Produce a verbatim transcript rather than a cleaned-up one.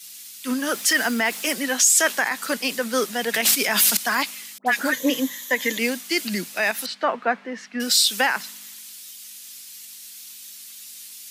Du er nødt til at mærke ind i dig selv. Der er kun en, der ved, hvad det rigtige er for dig. Der er kun en, der kan leve dit liv. Og jeg forstår godt, det er skide svært.